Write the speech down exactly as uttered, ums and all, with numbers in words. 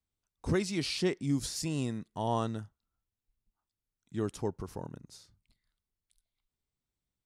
craziest shit you've seen on your tour performance.